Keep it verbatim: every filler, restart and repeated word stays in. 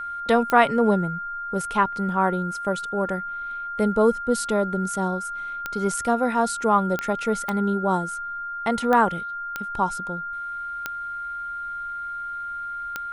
"Don't frighten the women," was Captain Harding's first order. Then both bestirred themselves to discover how strong the treacherous enemy was, and to rout it, if possible.